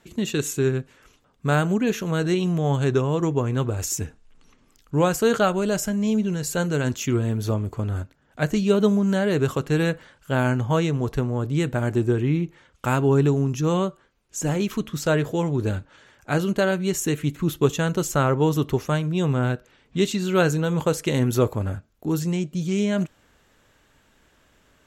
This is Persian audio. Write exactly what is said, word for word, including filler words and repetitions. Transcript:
نشسته، مأمورش اومده این معاهده ها رو با اینا بسته. رؤسای قبایل اصلا نمیدونستن دارن چی رو امضا میکنن. حتی یادمون نره به خاطر قرنهای متمادی بردهداری قبایل اونجا ضعیف و تو سری خور بودن. از اون طرف یه سفیدپوست با چند تا سرباز و تفنگ میومد یه چیزی رو از اینا میخواست که امضا کنن. گزینه دیگه هم